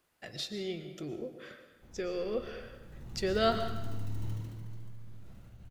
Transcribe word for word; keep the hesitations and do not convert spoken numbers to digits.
是印度，就觉得